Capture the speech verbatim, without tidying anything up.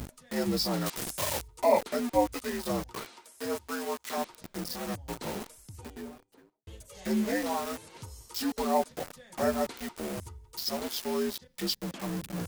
and the sign up info. Oh, and both of these are free. They have free workshops, you can sign up for both. And they are super helpful. I've had people sell stories just from coming to my